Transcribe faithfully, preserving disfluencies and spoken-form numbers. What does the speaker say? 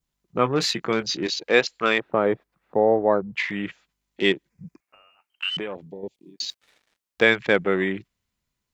Number sequence is S nine five four one three eight. Date of birth is tenth February